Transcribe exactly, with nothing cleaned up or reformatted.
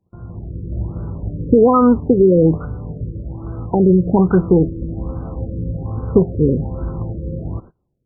forms the world and encompasses history.